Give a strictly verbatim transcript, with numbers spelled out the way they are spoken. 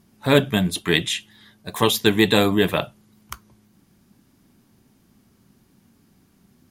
Herdman's Bridge across the Rideau River.